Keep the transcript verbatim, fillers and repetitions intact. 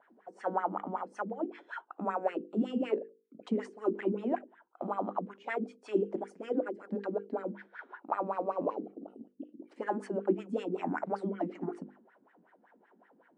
собой через свой пример обучать детей транслировать вот это вот финансовое поведение, разумное финансовое